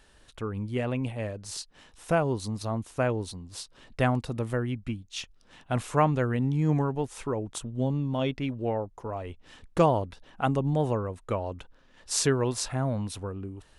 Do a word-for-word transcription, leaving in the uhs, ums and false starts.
yelling heads, thousands on thousands, down to the very beach, and from their innumerable throats one mighty war cry, God and the Mother of God. Cyril's hounds were loose.